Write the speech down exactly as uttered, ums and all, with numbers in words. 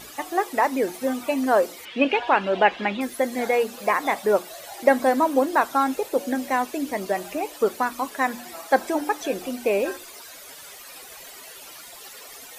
Đắk Lắk đã biểu dương khen ngợi những kết quả nổi bật mà nhân dân nơi đây đã đạt được, đồng thời mong muốn bà con tiếp tục nâng cao tinh thần đoàn kết vượt qua khó khăn, tập trung phát triển kinh tế,